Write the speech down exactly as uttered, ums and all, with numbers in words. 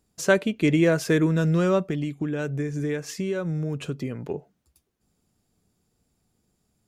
Miyazaki quería hacer una nueva película desde hacía mucho tiempo.